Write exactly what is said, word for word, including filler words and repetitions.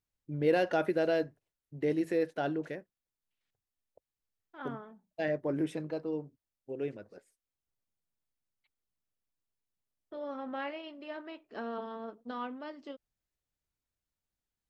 मेरा काफी ज्यादा दिल्ली से ताल्लुक है, तो हाँ। पता है पॉल्यूशन का तो बोलो ही मत बस। तो हमारे इंडिया में नॉर्मल जो